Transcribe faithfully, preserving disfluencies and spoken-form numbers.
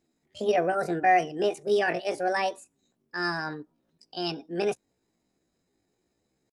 Peter Rosenberg admits we are the Israelites. Um, and Minister